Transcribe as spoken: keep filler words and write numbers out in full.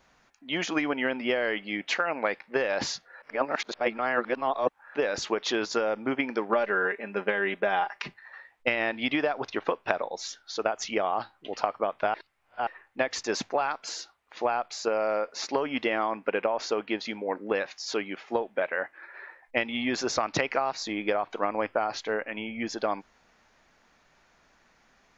usually when you're in the air, you turn like this. This, which is uh, moving the rudder in the very back. And you do that with your foot pedals. So that's yaw. We'll talk about that. Uh, next is flaps. Flaps uh, slow you down, but it also gives you more lift, so you float better. And you use this on takeoff, so you get off the runway faster, and you use it on